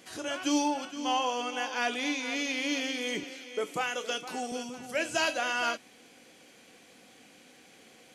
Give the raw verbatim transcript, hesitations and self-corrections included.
فخر دود مال علی به فرق کوفه زدم.